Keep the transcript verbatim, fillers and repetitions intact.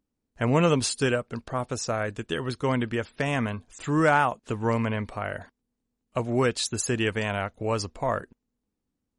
And one of them stood up and prophesied that there was going to be a famine throughout the Roman Empire, of which the city of Antioch was a part.